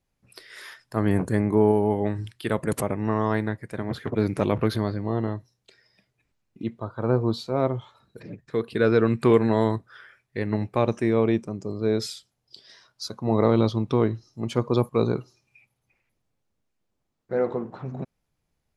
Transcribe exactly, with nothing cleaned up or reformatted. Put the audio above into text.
También tengo que ir a preparar una vaina que tenemos que presentar la próxima semana. Y para acabar de ajustar, eh, tengo que ir a hacer un turno en un partido ahorita, entonces está como grave el asunto hoy. Muchas cosas por hacer. Pero con, con-